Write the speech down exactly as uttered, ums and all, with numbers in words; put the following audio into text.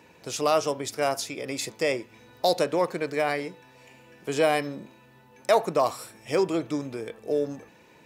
de salarisadministratie en I C T altijd door kunnen draaien. We zijn elke dag heel drukdoende om